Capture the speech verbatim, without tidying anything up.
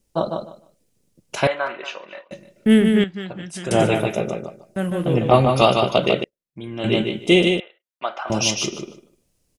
大変なんでしょうね。うんうんうんうん。作られ方が。なるほど。で、バンカーとかでみんなでいて、まあ楽しく